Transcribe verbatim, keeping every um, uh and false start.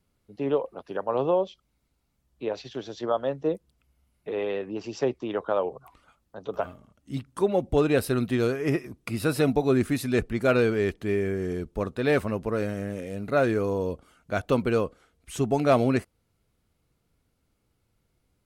un tiro, nos tiramos los dos, y así sucesivamente, eh, dieciséis tiros cada uno, en total. Ah, ¿y cómo podría ser un tiro? Eh, quizás sea un poco difícil de explicar este, por teléfono, por en, en radio, Gastón, pero supongamos un